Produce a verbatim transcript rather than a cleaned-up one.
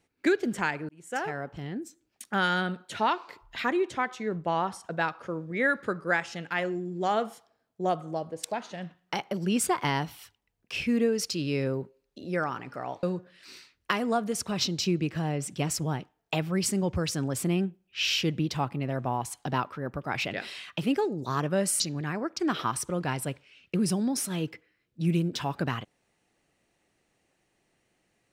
Guten Tag, Lisa. Terrapins. Um, talk, how do you talk to your boss about career progression? I love, love, love this question. Uh, Lisa F., kudos to you. You're on it, girl. So I love this question too, because guess what? Every single person listening should be talking to their boss about career progression. Yeah. I think a lot of us, when I worked in the hospital, guys, like it was almost like you didn't talk about it.